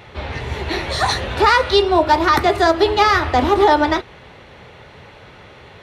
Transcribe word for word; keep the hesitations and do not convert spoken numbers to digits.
ถ้ากินหมูกระทะจะเจอปิ้งย่างแต่ถ้าเธอมานั่ง